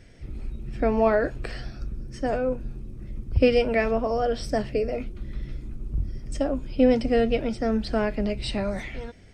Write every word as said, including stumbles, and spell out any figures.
from work, so he didn't grab a whole lot of stuff either. So he went to go get me some so I can take a shower.